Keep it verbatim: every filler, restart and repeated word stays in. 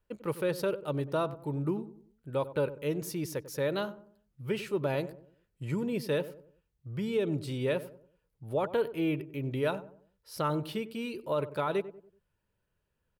Professor Amitabh Kundu, doctor NC. Saxena, विश्व bank, UNICEF, बी.एम.जी.एफ़., water aid India, सांख्यिकी और कार्य